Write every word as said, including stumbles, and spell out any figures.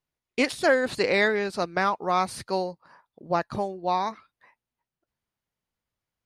It serves the areas of Mount Roskill, Waikowhai,